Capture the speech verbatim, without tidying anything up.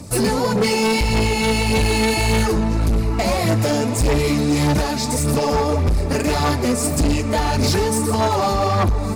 Любил этот день, Рождество, радости, торжество.